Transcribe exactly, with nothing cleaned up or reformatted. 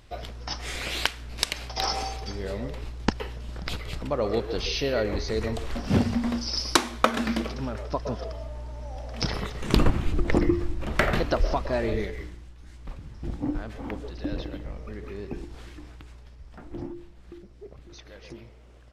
You hear me? I'm about to whoop the shit out of you, Salem. Come on, fucking. Get the fuck out of here. I've whooped his ass right now, pretty good. Scratch me.